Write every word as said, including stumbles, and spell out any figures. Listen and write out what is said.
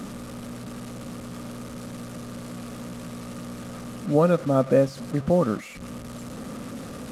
One of my best reporters.